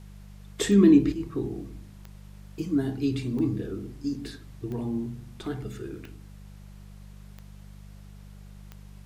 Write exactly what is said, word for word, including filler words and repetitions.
too many people in that eating window eat the wrong type of food.